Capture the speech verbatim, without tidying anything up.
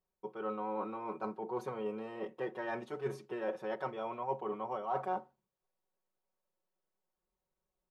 pero no, no, tampoco se me viene, que, que hayan dicho que, que se haya cambiado un ojo por un ojo de vaca.